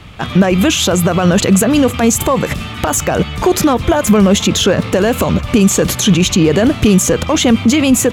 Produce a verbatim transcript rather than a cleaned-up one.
Najwyższa zdawalność egzaminów państwowych. Pascal, Kutno, Plac Wolności trzy. Telefon pięćset trzydzieści jeden pięćset osiem dziewięćset